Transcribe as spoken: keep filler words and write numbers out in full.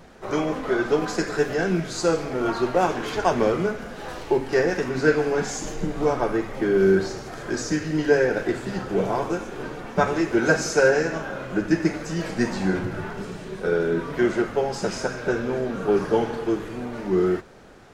Donc, euh, donc c'est très bien, nous sommes au bar du Cher Ammon, au Caire, et nous allons ainsi pouvoir avec euh, Sylvie Miller et Philippe Ward parler de Lasser, le détective des dieux, euh, que je pense un certain nombre d'entre vous euh,